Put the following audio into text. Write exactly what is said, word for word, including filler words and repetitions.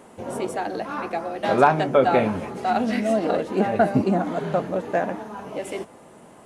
sisälle, mikä voidaan lämpökenkä. Sitten tarvitsemaan. No joo, ihan, ihan tommoista.